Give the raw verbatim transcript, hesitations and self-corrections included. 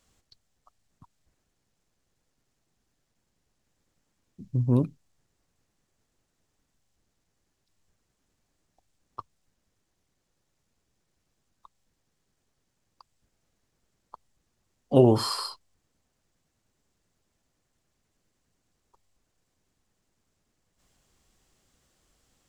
Ujú. Uf,